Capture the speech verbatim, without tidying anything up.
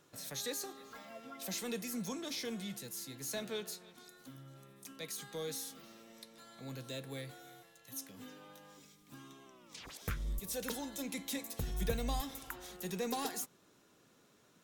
Verstehst du? Ich verschwende diesen wunderschönen Beat jetzt hier. Gesampelt. Backstreet Boys. I want it that way. Let's go. Jetzt wird er rund und gekickt wie deine Ma. Der du der Ma ist.